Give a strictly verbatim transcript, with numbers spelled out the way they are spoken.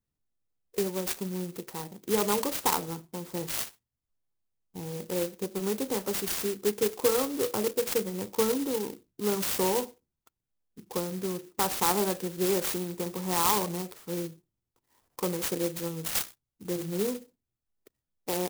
Eu gosto muito, cara. E eu não gostava, confesso. É, eu fiquei por muito tempo assistindo, porque quando, olha pra você ver, né? Quando lançou, quando passava na T V, assim, em tempo real, né? Que foi começo ali dos anos dois mil, é,